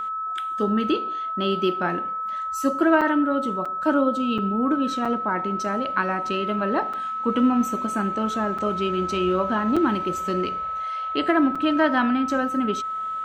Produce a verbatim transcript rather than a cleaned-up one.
తొమ్మిది నెయ్యి దీపాలు. శుక్రవారం రోజు ఒక్కరోజు ఈ మూడు విషయాలు పాటించాలి. అలా చేయడం వల్ల కుటుంబం సుఖ సంతోషాలతో జీవించే యోగాన్ని మనకిస్తుంది. ఇక్కడ ముఖ్యంగా గమనించవలసిన విషయం